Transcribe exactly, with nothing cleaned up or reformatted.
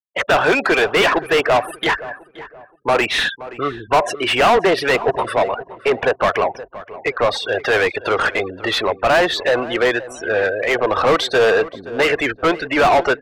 Echt nou hunkeren, week op week af. Ja, Maurice, wat is jou deze week opgevallen in pretparkland? Ik was uh, twee weken terug in Disneyland Parijs en je weet het, uh, een van de grootste uh, negatieve punten die wij altijd